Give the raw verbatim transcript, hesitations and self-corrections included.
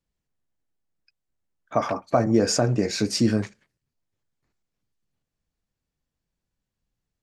哈哈，半夜三点十七分。